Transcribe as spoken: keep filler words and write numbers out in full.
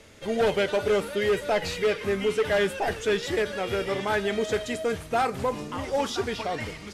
Głowę po prostu jest tak świetny, muzyka jest tak prześwietna, że normalnie muszę wcisnąć start, bo mi uszy wysiądą.